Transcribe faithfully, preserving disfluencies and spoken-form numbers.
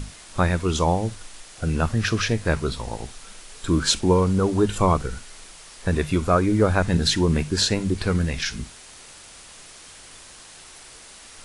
I have resolved, and nothing shall shake that resolve, to explore no whit farther, and if you value your happiness you will make the same determination.